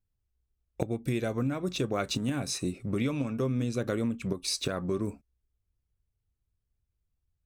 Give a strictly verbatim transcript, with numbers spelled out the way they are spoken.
Obupiira buna bukye bwa kinyaatsi buri omunda omu maizi agari omu kibokisi kya buru.